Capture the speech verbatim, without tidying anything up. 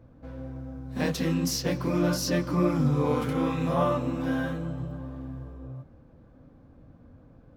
Et in saecula saeculorum. Amen.